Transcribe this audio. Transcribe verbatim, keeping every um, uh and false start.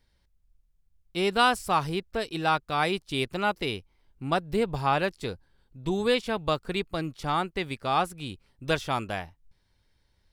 एह्‌दा साहित्य इलाकाई चेतना ते मध्य भारत च दुएं शा बक्खरी पन्छान ते विकास गी दर्शांदा ऐ।